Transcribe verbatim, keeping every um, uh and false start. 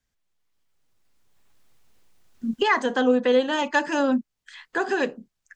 พี่อาจจะตะลุยไปเรื่อยๆก็คือก็คือ